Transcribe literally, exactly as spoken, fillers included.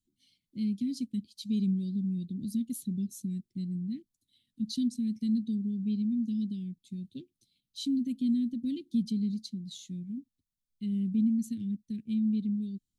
Eee, gerçekten hiç verimli olamıyordum. Özellikle sabah saatlerinde. Akşam saatlerine doğru o verimim daha da artıyordu. Şimdi de genelde böyle geceleri çalışıyorum. Eee, benim mesela hatta en verimli ol